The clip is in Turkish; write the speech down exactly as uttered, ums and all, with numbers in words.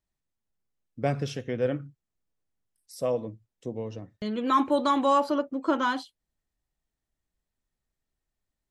Ben teşekkür ederim. Sağ olun Tuğba Hocam. Lübnan Pod'dan bu haftalık bu kadar.